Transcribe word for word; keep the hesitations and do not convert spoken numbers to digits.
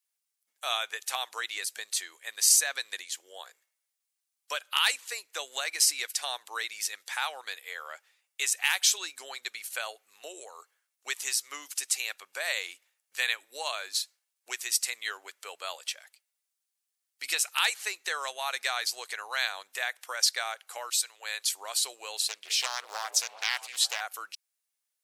uh, that Tom Brady has been to and the seven that he's won. But I think the legacy of Tom Brady's empowerment era is actually going to be felt more with his move to Tampa Bay than it was with his tenure with Bill Belichick. Because I think there are a lot of guys looking around, Dak Prescott, Carson Wentz, Russell Wilson, Deshaun Watson, Matthew Stafford,